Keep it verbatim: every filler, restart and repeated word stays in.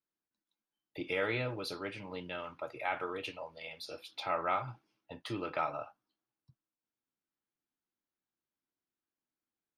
The area was originally known by the Aboriginal names of Tarra and Tullagalla.